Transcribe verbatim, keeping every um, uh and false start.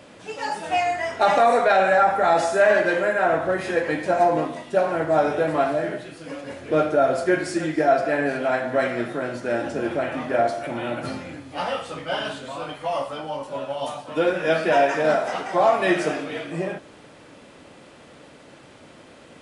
He goes fair to I thought about it after I said it. They may not appreciate me telling them, telling everybody that they're my neighbors. But uh, it's good to see you guys down here tonight and bringing your friends down too. Thank you guys for coming out. I have some baskets in the car if they want to put them on. Okay, yeah. Probably need some.